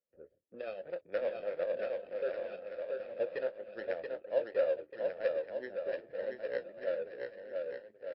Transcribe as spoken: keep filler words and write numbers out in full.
No, no, no, no, no. Let's get up for three. Also, also, everything there because